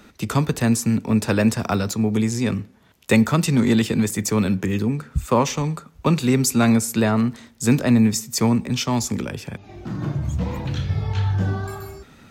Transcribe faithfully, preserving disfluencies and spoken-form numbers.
die Kompetenzen und Talente aller zu mobilisieren. Denn kontinuierliche Investitionen in Bildung, Forschung und lebenslanges Lernen sind eine Investition in Chancengleichheit.